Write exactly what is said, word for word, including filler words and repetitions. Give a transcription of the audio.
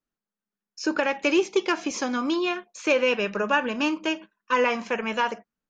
Su característica fisonomía se debe probablemente a la enfermedad